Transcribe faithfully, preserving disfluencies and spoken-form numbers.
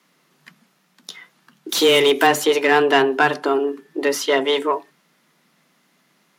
kie li pasis grandan parton de sia vivo.